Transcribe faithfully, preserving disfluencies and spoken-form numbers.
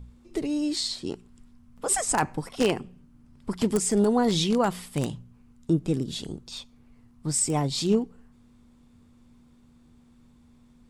triste. Você sabe por quê? Porque você não agiu a fé inteligente. Você agiu